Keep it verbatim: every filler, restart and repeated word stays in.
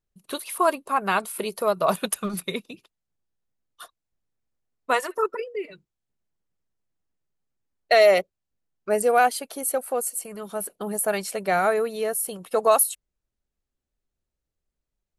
Tudo que for empanado, frito, eu adoro também. Mas eu tô aprendendo. É, mas eu acho que se eu fosse, assim, num, ras- num restaurante legal, eu ia, assim, porque eu gosto